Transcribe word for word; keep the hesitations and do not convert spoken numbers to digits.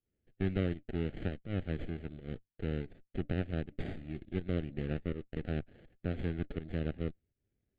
用到一个彩带还是什么的，就把它的皮用到里面，然后给它，然后甚至吞下，然后